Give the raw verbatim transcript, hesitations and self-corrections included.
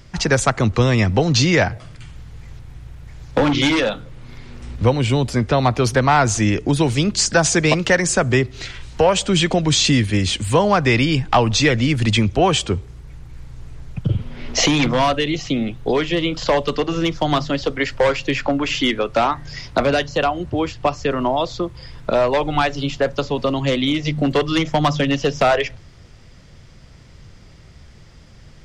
Parte dessa campanha. Bom dia. Bom dia. Vamos juntos então, Matheus Demasi. Os ouvintes da C B N querem saber, postos de combustíveis vão aderir ao dia livre de imposto? Sim, vão aderir sim. Hoje a gente solta todas as informações sobre os postos de combustível, tá? Na verdade será um posto parceiro nosso, uh, logo mais a gente deve estar soltando um release com todas as informações necessárias